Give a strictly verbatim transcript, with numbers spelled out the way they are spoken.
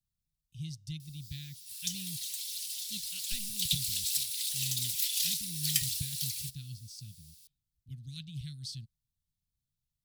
his dignity back. I mean, look, I, I grew up in Boston, and I can remember back in two thousand seven when Rodney Harrison